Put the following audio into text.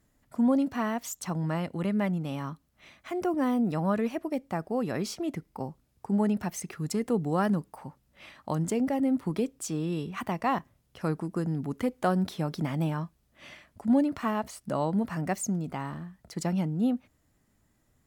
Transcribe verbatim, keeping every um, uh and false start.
굿모닝 팝스 정말 오랜만이네요. 한동안 영어를 해보겠다고 열심히 듣고 굿모닝 팝스 교재도 모아놓고 언젠가는 보겠지 하다가 결국은 못했던 기억이 나네요. 굿모닝 팝스 너무 반갑습니다. 조정현님,